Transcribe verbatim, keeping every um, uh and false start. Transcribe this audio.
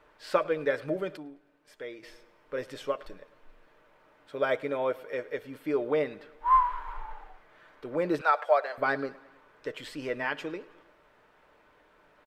something that's moving through space, but it's disrupting it. So like, you know, if, if, if you feel wind, the wind is not part of the environment that you see here naturally.